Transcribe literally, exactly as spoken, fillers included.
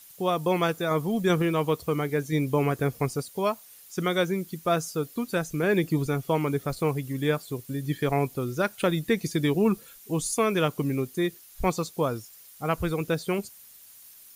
Quoi, bon matin à vous, bienvenue dans votre magazine Bon Matin Francescois. Ce magazine qui passe toute la semaine et qui vous informe de façon régulière sur les différentes actualités qui se déroulent au sein de la communauté francescoise. À la présentation,